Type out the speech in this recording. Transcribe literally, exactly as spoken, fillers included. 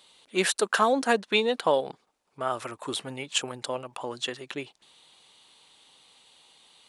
If the Count had been at home, Mavra Kuzminicha went on apologetically.